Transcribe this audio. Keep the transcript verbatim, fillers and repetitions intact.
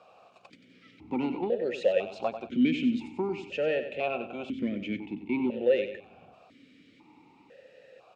But at older sites, like the Commission's first giant Canada Goose project at Ingham Lake,